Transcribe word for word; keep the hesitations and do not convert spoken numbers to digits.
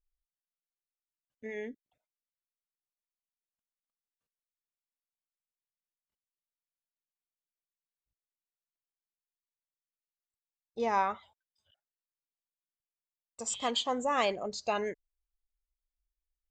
Mhm. Ja, das kann schon sein. Und dann,